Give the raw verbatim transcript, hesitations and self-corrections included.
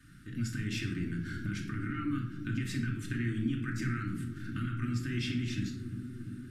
Это настоящее время. Наша программа, как я всегда повторяю, не про тиранов, она про настоящую личность.